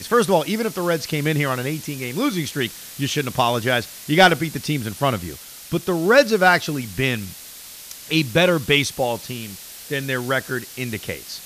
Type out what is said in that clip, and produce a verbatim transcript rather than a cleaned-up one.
First of all, even if the Reds came in here on an eighteen-game losing streak, you shouldn't apologize. You got to beat the teams in front of you. But the Reds have actually been a better baseball team than their record indicates.